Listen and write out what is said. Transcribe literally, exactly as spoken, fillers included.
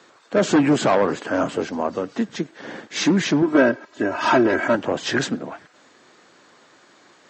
다 선주 사월을 태양서 좀하다 뒤직 십십오배 이제 할래 한토 지었습니다.